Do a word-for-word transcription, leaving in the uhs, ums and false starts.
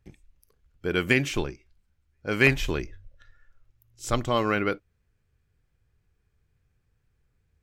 But eventually, eventually, sometime around about